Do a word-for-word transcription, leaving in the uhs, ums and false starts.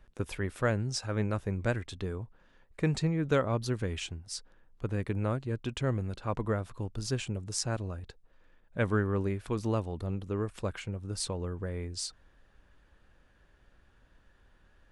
The three friends, having nothing better to do, continued their observations, but they could not yet determine the topographical position of the satellite. Every relief was leveled under the reflection of the solar rays.